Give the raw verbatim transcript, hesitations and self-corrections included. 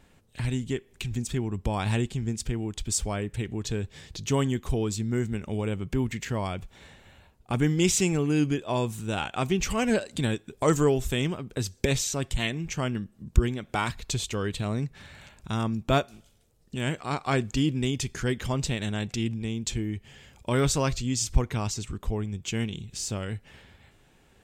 How do you get convince people to buy? How do you convince people to persuade people to, to join your cause, your movement or whatever, build your tribe? I've been missing a little bit of that. I've been trying to, you know, overall theme as best as I can, trying to bring it back to storytelling. Um, but, you know, I, I did need to create content and I did need to, I also like to use this podcast as recording the journey. So